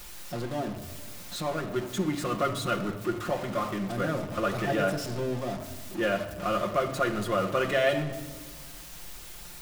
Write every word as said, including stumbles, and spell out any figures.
How's it going? So I like, we're two weeks on a bounce now, we're, we're propping back into I know. it. I like the it, yeah. This is over. Yeah, about time as well. But again,